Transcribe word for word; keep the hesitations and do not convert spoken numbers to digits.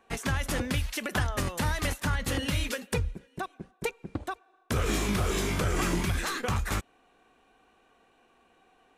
It's nice to meet you, but that time it's time to leave and tick tock, tick tock. Boom, boom, boom.